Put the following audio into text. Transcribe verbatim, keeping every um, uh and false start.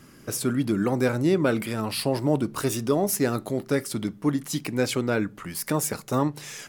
à celui de l'an dernier, malgré un changement de présidence et un contexte de politique nationale plus qu'incertain.